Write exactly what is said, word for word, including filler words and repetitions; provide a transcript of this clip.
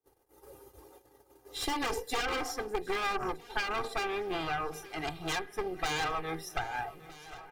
She was jealous of the girls with polish on her nails and a handsome guy at her side.